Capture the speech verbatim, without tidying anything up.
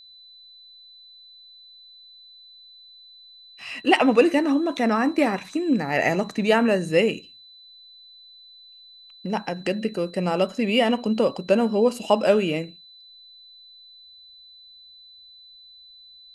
لا، ما بقولك انا هم كانوا عندي عارفين ع- علاقتي بيه عامله ازاي. لا بجد، ك- كان علاقتي بيه، انا كنت كنت انا وهو صحاب قوي يعني.